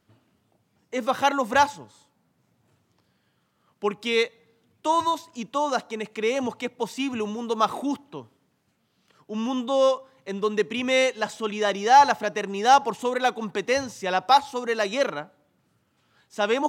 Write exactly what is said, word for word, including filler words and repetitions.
es bajar los brazos. Porque todos y todas quienes creemos que es posible un mundo más justo, un mundo en donde prime la solidaridad, la fraternidad por sobre la competencia, la paz sobre la guerra, sabemos